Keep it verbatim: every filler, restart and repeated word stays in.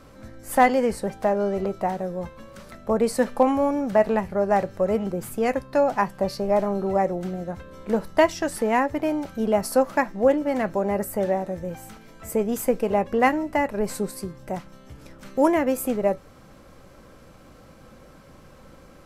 sale de su estado de letargo. Por eso es común verlas rodar por el desierto hasta llegar a un lugar húmedo. Los tallos se abren y las hojas vuelven a ponerse verdes. Se dice que la planta resucita. Una vez hidratada,